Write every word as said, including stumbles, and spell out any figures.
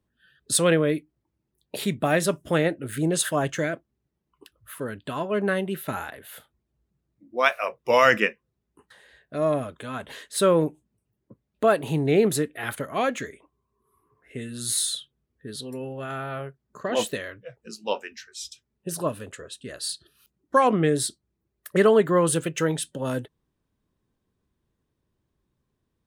So anyway, he buys a plant, a Venus flytrap, for a dollar ninety-five. What a bargain. Oh, God. So, but he names it after Audrey, his his little uh, crush love, there. His love interest. His love interest, yes. Problem is, it only grows if it drinks blood.